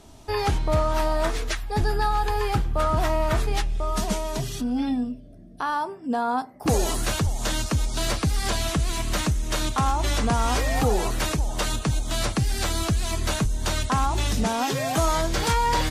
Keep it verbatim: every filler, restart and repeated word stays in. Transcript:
나도 너를 예뻐해, 예뻐해. 음, I'm not cool. I'm not cool. I'm not fun.